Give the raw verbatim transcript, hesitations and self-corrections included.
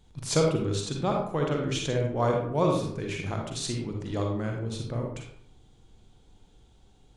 But Septimus did not quite understand why it was that they should have to see what the young man was about.